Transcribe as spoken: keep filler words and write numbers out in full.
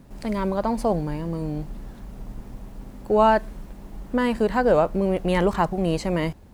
แต่งานมันก็ต้องส่งไหมมึงกูว่าไม่คือถ้าเกิดว่ามึงมีงานลูกค้าพรุ่งนี้ใช่ไหม